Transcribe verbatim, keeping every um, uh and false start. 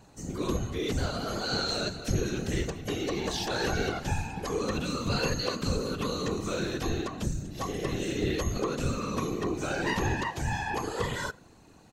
गोपीनाथ ईश्वर गुरुवर गुरुवर हे गुरुवर।